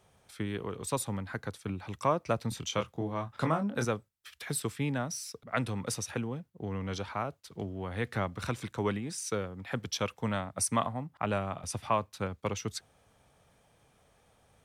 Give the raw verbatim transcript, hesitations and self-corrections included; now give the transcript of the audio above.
في قصصهم انحكت في الحلقات لا تنسوا تشاركوها. كمان إذا بتحسوا في ناس عندهم قصص حلوة ونجاحات وهيك بخلف الكواليس بنحب تشاركونا أسمائهم على صفحات باراشوت.